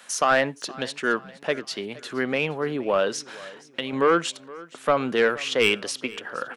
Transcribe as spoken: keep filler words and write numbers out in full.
signed Mister Peggotty to remain where he was, and emerged from their shade to speak to her.